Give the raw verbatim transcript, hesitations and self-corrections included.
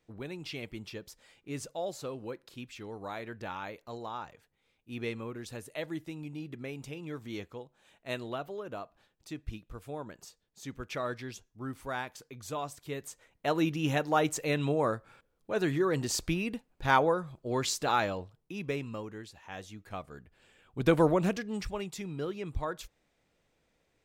Winning championships is also what keeps your ride or die alive. eBay Motors has everything you need to maintain your vehicle and level it up to peak performance. Superchargers, roof racks, exhaust kits, L E D headlights, and more. Whether you're into speed, power, or style, eBay Motors has you covered. With over one hundred twenty-two million parts